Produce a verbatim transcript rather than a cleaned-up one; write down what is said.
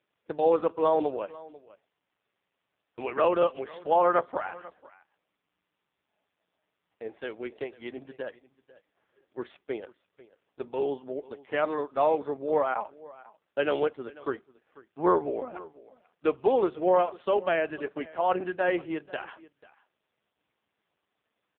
the boys up along the way. And we rode up and we swallowed our pride. And said, we can't get him today. We're spent. The bulls, the cattle, dogs are wore out. They done went to the creek. We're wore out. The bull is wore out so bad that if we caught him today, he'd die.